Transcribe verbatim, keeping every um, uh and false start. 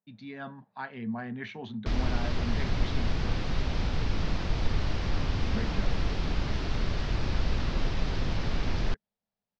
D M I A, my initials and Des Moines, Iowa. Great job.